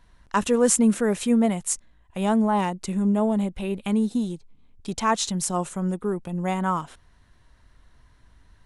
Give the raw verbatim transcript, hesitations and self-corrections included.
After listening for a few minutes, a young lad, to whom no one had paid any heed, detached himself from the group and ran off.